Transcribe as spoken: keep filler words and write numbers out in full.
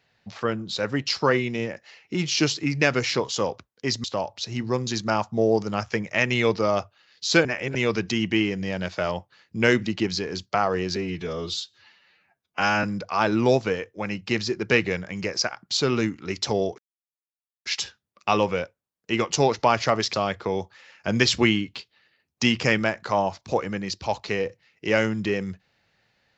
conference, every training. He's just, he never shuts up. He stops. He runs his mouth more than I think any other, certainly any other D B in the N F L. Nobody gives it as Barry as he does. And I love it when he gives it the big one and gets absolutely torched. I love it. He got torched by Travis Cycle. And this week, D K Metcalf put him in his pocket. He owned him.